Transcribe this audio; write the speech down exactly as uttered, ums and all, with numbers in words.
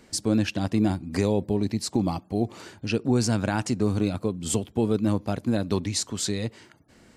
Spojené štáty na geopolitickú mapu, že ú es á vráti do hry ako zodpovedného partnera do diskusie.